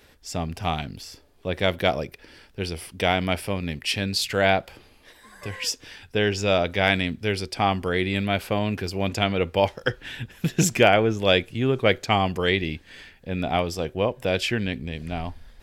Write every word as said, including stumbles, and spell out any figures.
sometimes. Like I've got like, there's a guy on my phone named Chinstrap. There's there's a guy named, there's a Tom Brady in my phone because one time at a bar, this guy was like, "You look like Tom Brady." And I was like, well, that's your nickname now.